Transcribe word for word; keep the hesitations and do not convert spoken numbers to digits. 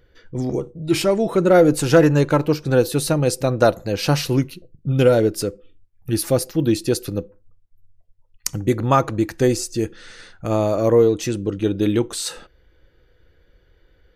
Вот. Шавуха нравится, жареная картошка нравится, все самое стандартное. Шашлык нравится. Из фастфуда, естественно, Биг Мак, Биг Тейсти, Royal Cheeseburger Deluxe.